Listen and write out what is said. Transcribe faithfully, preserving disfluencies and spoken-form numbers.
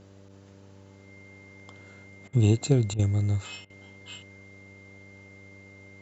ветер демонов